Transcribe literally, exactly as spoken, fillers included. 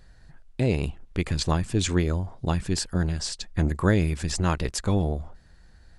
A. Because life is real, life is earnest, and the grave is not its goal.